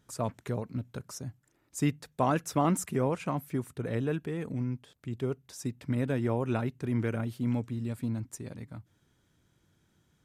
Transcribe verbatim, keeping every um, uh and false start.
Landtagsabgeordneter gewesen. Seit bald zwanzig Jahren arbeite ich auf der L L B und bin dort seit mehreren Jahren Leiter im Bereich Immobilienfinanzierungen.